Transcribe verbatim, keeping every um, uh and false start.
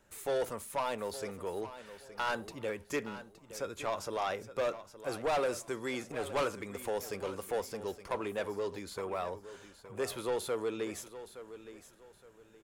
fourth and final single, and you know it didn't set the charts alight. But as well as the reason, you know, as well as it being the fourth single, the fourth single probably never will do so well. This was also released